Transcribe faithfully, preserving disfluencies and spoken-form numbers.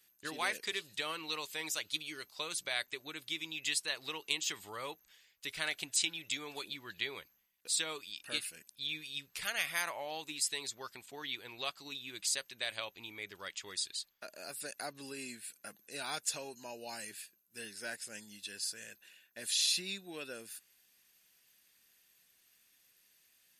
Your she wife did. could have done little things like give you your clothes back that would have given you just that little inch of rope to kind of continue doing what you were doing. So Perfect. It, you you kind of had all these things working for you, and luckily you accepted that help and you made the right choices. I, I think I believe. Uh, you know, I told my wife the exact thing you just said. If she would have